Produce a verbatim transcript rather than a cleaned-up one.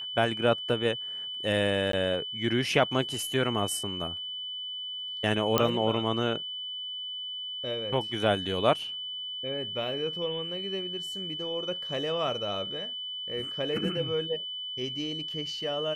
Belgrad'da bir eee, yürüyüş yapmak istiyorum aslında. Yani oranın Hani ben ormanı çok evet. güzel diyorlar. Evet, Belgrad Ormanı'na gidebilirsin. Bir de orada kale vardı abi. Ee, kalede de böyle hediyelik eşyalar